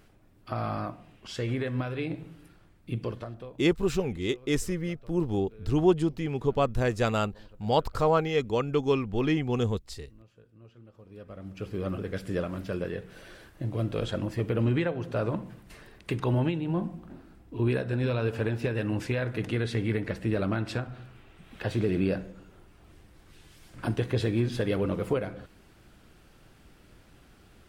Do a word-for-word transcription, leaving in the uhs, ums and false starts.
seguir en Madrid y por tanto এ প্রসঙ্গে ACB পূর্ব ধ্রুবজ্যোতি মুখোপাধ্যায় জানান, মদ খাওয়া নিয়ে গন্ডগোল বলেই মনে হচ্ছে। No es el mejor día para muchos ciudadanos de Castilla-La Mancha el de ayer en cuanto a ese anuncio, pero me hubiera gustado que como mínimo hubiera tenido la deferencia de anunciar que quiere seguir en Castilla-La Mancha, casi le diría, antes que seguir sería bueno que fuera.